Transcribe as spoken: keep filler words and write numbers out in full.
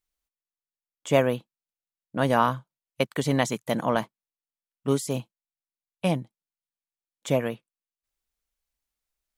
Jerry. No jaa, etkö sinä sitten ole? Lucy. En. Jerry.